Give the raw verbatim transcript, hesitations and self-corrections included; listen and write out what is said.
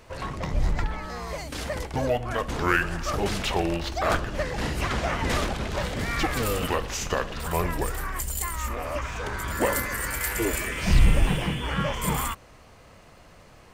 The one that brings untold agony to all that stand in my way. Well, always.